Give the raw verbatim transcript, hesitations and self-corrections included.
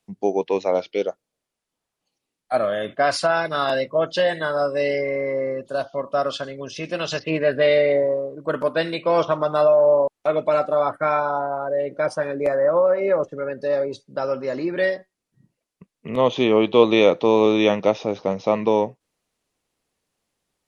un poco todos a la espera. Claro, en casa, nada de coche, nada de transportaros a ningún sitio. No sé si desde el cuerpo técnico os han mandado algo para trabajar en casa en el día de hoy o simplemente habéis dado el día libre. No, sí, hoy todo el día, todo el día en casa descansando.